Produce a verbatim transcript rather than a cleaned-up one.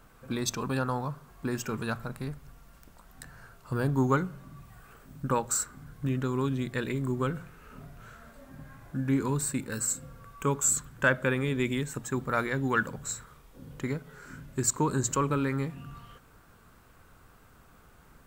Play store पे जाना होगा। प्ले स्टोर पे जा कर के हमें गूगल डॉक्स, जी W G L E Google D O C S docs type करेंगे। देखिए सबसे ऊपर आ गया गूगल डॉक्स, ठीक है। इसको इंस्टॉल कर लेंगे।